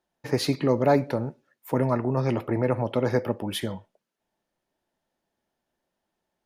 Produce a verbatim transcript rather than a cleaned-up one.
de ciclo Brayton fueron algunos de los primeros motores de propulsión.